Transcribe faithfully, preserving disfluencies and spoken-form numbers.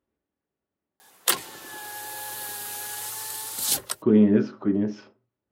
Conheço, conheço.